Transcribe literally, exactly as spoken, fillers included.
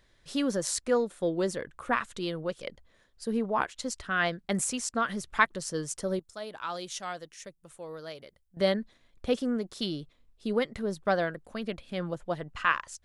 He was a skillful wizard, crafty and wicked, so he watched his time and ceased not his practices till he played Ali Shar the trick before related. Then, taking the key, he went to his brother and acquainted him with what had passed.